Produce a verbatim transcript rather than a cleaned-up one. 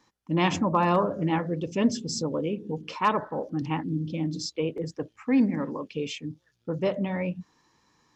The National Bio and Agri Defense Facility will catapult Manhattan and Kansas State as the premier location for veterinary